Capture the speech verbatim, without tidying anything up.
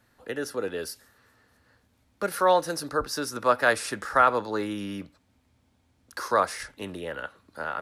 It is what it is. But for all intents and purposes, the Buckeyes should probably crush Indiana. Uh,